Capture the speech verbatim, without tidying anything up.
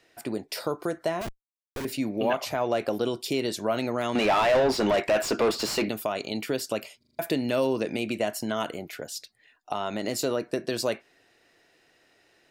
have to interpret that. But if you watch no. how, like, a little kid is running around the aisles and, like, that's supposed to signify interest, like, you have to know that maybe that's not interest. Um, and, and so, like, that there's, like,